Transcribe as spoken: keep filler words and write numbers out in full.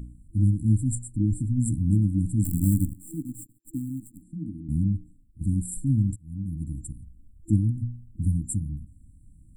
And in first Corinthians, and many of the things that we did, things the hidden, the things that we did, in the